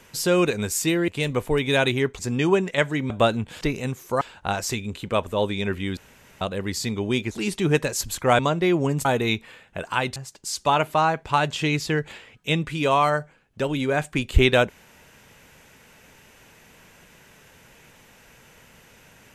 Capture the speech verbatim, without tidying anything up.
episode and the series. Again, before you get out of here, it's a new one every button, stay in front, uh, so you can keep up with all the interviews out every single week. Please do hit that subscribe Monday, Wednesday, Friday at iTunes, Spotify, Podchaser, N P R, W F P K dot